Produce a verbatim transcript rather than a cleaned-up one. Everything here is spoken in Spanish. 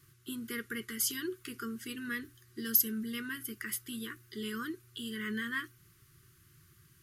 Interpretación que confirman los emblemas de Castilla, León y Granada